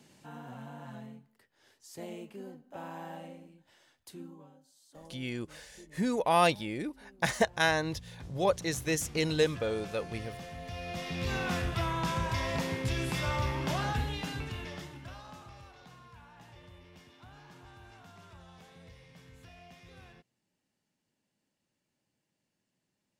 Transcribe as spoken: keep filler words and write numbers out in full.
Say goodbye to us. You, who are you, and what is this in limbo that we have?